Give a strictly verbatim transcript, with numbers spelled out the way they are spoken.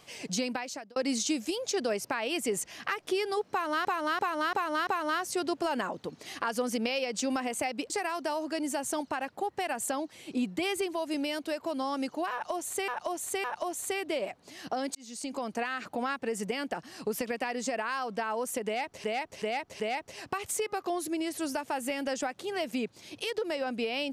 de embaixadores de vinte e dois países aqui no Palá, Palá, Palá, Palá, Palácio do Planalto. Às onze e meia, Dilma recebe o geral da Organização para a Cooperação e Desenvolvimento Econômico, a O C D E. Antes de se encontrar com a presidenta, o secretário-geral da O C D E participa com os ministros da Fazenda, Joaquim Levy, e do Meio Ambiente,